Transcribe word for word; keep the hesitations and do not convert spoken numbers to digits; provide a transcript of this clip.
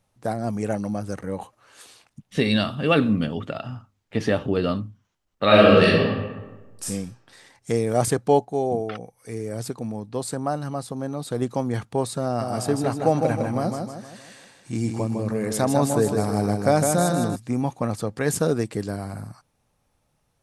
te van a mirar nomás de reojo. Sí, no, igual me gusta que sea juguetón. Regaloteo. Sí. Eh, hace poco, eh, hace como dos semanas más o menos, salí con mi esposa a hacer unas compras nomás. Y cuando regresamos de la, a la casa, nos dimos con la sorpresa de que la,